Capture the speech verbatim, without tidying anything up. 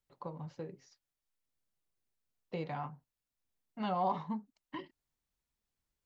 ¿Cómo se dice? Tira. No.